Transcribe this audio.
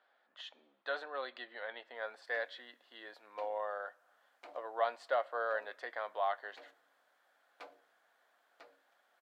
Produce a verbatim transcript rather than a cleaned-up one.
doesn't really give you anything on the stat sheet. He is more of a run stuffer and to take on blockers.